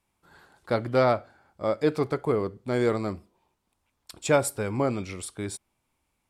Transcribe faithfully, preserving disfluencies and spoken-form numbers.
когда это такое вот, наверное, частое менеджерское